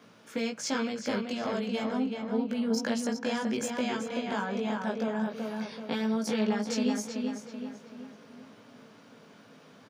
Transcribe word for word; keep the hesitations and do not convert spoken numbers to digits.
Flex शामिल करके oregano वो भी यूज़ कर सकते हैं। अब इस पे आपने डाल दिया था थोड़ा मोज़रेला चीज़,